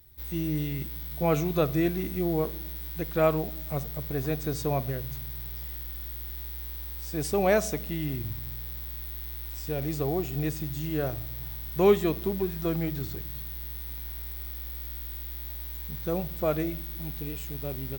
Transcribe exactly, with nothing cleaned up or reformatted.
e com a ajuda dele eu declaro a, a presente sessão aberta. Sessão essa que se realiza hoje, nesse dia dois de outubro de dois mil e dezoito. Então, farei um trecho da Bíblia